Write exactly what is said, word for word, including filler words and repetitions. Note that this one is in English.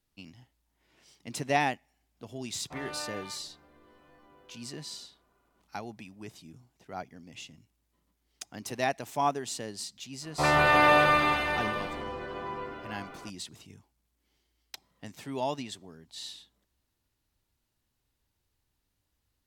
And to that, the Holy Spirit says, Jesus, I will be with you throughout your mission. And to that, the Father says, Jesus, I love you, and I'm pleased with you. And through all these words,